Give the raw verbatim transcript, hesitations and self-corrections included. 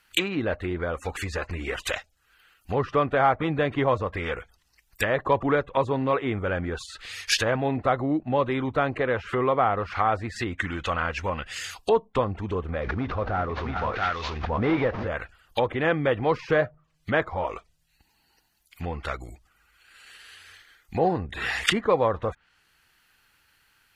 Életével fog fizetni érte. Mostan tehát mindenki hazatér. Te, Capulet, azonnal én velem jössz, s te, Montagu, ma délután keresd föl a városházi székülő tanácsban. Ottan tudod meg, mit határozunk, mit határozunk ma. Még egyszer, aki nem megy most se, meghal. Montagu. Mondd, ki kavarta